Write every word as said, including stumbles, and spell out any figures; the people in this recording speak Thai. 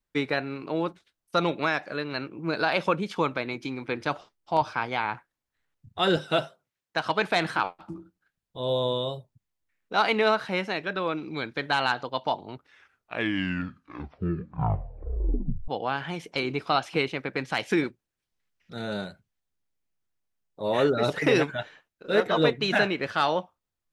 คุยกันโอ้สนุกมากเรื่องนั้นเหมือนแล้วไอ้คนที่ชวนไปเนี่ยจริงๆเป็นเจ้าพ่อขายยาอ๋อเหรอแต่เขาเป็นแฟนคลับอ๋อแล้วไอ้เนื้อเคสเนี่ยก็โดนเหมือนเป็นดาราตัวกระป๋องไอ้บอกว่าให้ไอ้นิโคลัสเคจเนี่ยไปเป็นสายสืบเอออ๋อเหรอไปสืบเป็นอย่างนั้นเหรอเอ้ยแล้วก็ไปตลกตีสมากนิทกับเขา